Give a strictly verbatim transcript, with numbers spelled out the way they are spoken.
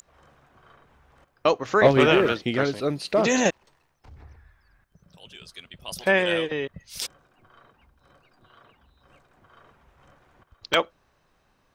Oh, we're free. Oh, he did. He got it unstuck. He did it. Told you it was going to be possible hey. to get out. Nope.